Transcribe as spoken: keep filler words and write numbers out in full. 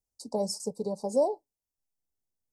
Tipo, é isso que você queria fazer?